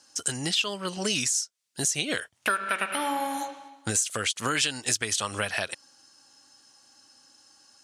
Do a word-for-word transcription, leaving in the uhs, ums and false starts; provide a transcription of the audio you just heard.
initial release is here. This first version is based on Red Hat